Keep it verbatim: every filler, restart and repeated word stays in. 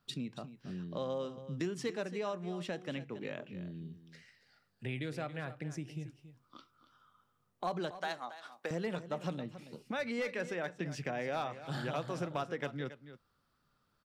कुछ नहीं था, uh, दिल से कर दिया और वो शायद कनेक्ट हो गया यार। रेडियो से आपने एक्टिंग सीखी है? अब लगता है हाँ, पहले लगता था नहीं, मैं ये कैसे एक्टिंग सिखाएगा, यहाँ तो सिर्फ बातें करनी होती।